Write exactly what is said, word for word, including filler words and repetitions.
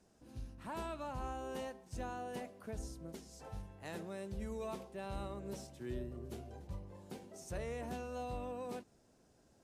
Have a holly jolly Christmas, and when you walk down the street, say hello